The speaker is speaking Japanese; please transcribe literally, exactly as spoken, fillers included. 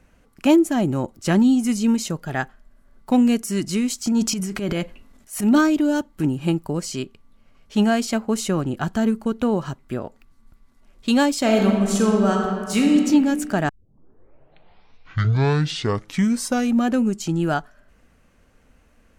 現在のジャニーズ事務所から今月じゅうしちにち付でスマイルアップに変更し、被害者補償に当たることを発表。被害者への補償はじゅういちがつから被害者救済窓口には